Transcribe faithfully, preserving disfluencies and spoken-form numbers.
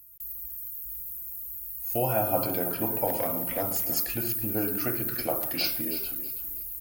Vorher hatte der Klub auf einem Platz des Cliftonville Cricket Club gespielt.